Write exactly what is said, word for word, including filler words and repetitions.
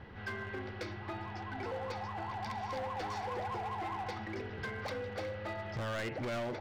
Alright, well,